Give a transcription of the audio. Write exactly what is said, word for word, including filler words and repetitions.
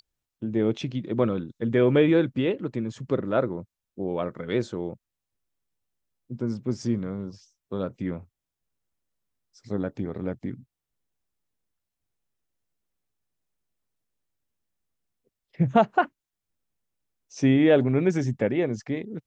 El dedo chiquito, bueno, el, el dedo medio del pie lo tienen súper largo, o al revés, o... Entonces, pues sí, ¿no? Es relativo, es relativo, relativo. Sí, algunos necesitarían, es que